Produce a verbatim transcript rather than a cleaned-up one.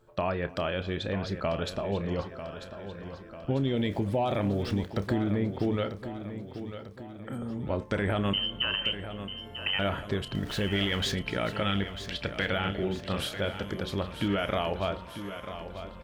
ajetaan ja siis ensi kaudesta on jo, on jo niin kuin varmuus, mutta kyllä niin kuin Valtterihan on, ja tietysti miksei Williamsinkin aikana, niin sitä perään kuuluttanut sitä, että pitäisi olla työrauha.